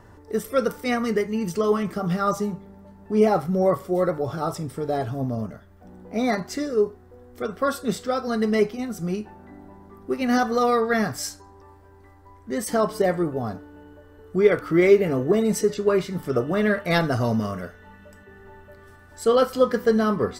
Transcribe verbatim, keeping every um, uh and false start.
is for the family that needs low-income housing. We have more affordable housing for that homeowner. And two, for the person who's struggling to make ends meet, we can have lower rents. This helps everyone. We are creating a winning situation for the winner and the homeowner. So let's look at the numbers.